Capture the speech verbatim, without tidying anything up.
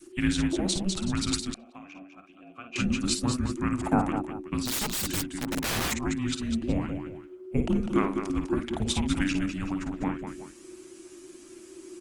It is impossible to resist this when the slightest thread of carbon is substituted for the previously employed, opening the path to the practical subdivision of the electric wave.